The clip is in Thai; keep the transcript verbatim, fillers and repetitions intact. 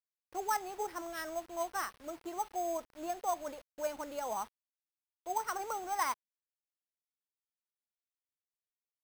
ทุกวันนี้กูทำงานงกๆอ่ะมึงคิดว่ากูเลี้ยงตัวกูกูเองคนเดียวเหรอกูก็ทำให้มึงด้วยแหละ